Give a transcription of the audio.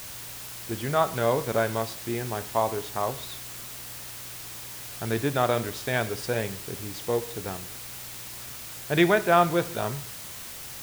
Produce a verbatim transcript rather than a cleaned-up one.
Did you not know that I must be in my Father's house?" And they did not understand the saying that he spoke to them. And he went down with them,